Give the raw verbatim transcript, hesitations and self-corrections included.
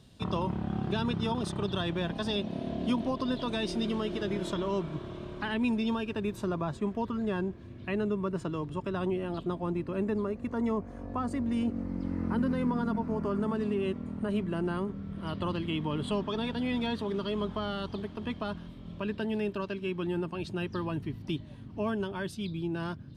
ito gamit yung screwdriver, kasi yung putol nito guys hindi nyo makikita dito sa loob. I mean hindi nyo makikita dito sa labas. Yung putol nyan ay nandun banda sa loob, so kailangan nyo iangat ng konti dito, and then makikita nyo possibly andun na yung mga napuputol na maliliit na hibla ng uh, throttle cable. So pag nakita nyo yun guys, huwag na kayong magpa-tumpik-tumpik pa, palitan nyo na yung throttle cable nyo na pang Sniper one fifty or ng R C B na